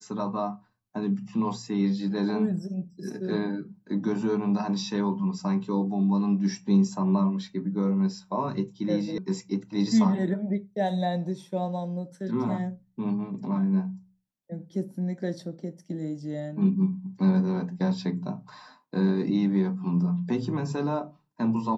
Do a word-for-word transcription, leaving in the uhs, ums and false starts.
sırada hani bütün o seyircilerin e, gözü önünde hani şey olduğunu, sanki o bombanın düştüğü insanlarmış gibi görmesi falan etkileyici, evet. etkileyici sahne. Tüylerim dikenlendi şu an anlatırken. Hı hı, aynen. Kesinlikle çok etkileyici yani. Hı hı. Evet evet, gerçekten ee, iyi bir yapımdı. Peki mesela yani bu